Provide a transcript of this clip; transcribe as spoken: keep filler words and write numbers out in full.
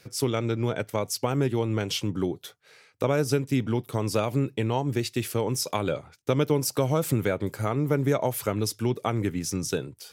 hierzulande nur etwa zwei Millionen Menschen Blut. Dabei sind die Blutkonserven enorm wichtig für uns alle, damit uns geholfen werden kann, wenn wir auf fremdes Blut angewiesen sind.